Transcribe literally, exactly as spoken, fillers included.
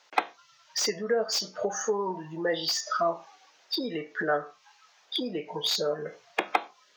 Ces douleurs si profondes du magistrat, qui les plaint, qui les console ?